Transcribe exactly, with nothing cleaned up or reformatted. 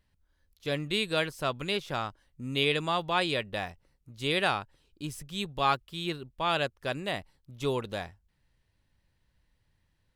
चंडीगढ़ सभनें शा नेड़मां ब्हाई अड्डा ऐ, जेह्‌ड़ा इसगी बाकी भारत कन्नै जोड़दा ऐ।